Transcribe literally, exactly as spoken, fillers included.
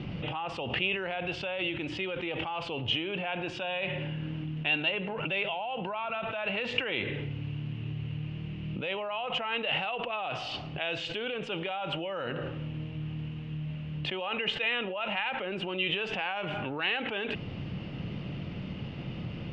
the Apostle Peter had to say. You can see what the Apostle Jude had to say. And they, they all brought up that history. They were all trying to help us as students of God's Word to understand what happens when you just have rampant